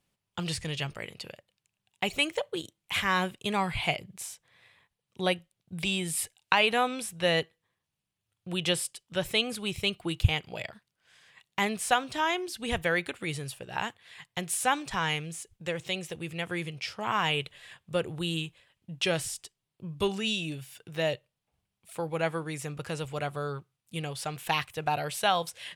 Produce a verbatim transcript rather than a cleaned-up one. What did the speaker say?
I'm just going to jump right into it. I think that we have in our heads, like, these items that we just, the things we think we can't wear. And sometimes we have very good reasons for that. And sometimes there are things that we've never even tried, but we just believe that for whatever reason, because of whatever, you know, some fact about ourselves,